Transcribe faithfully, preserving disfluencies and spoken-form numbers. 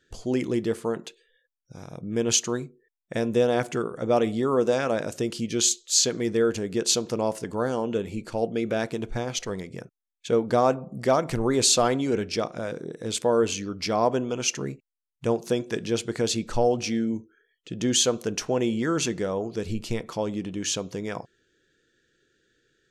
completely different uh, ministry. And then after about a year of that, I, I think he just sent me there to get something off the ground, and he called me back into pastoring again. So God, God can reassign you at a jo- uh, as far as your job in ministry. Don't think that just because he called you to do something twenty years ago that he can't call you to do something else.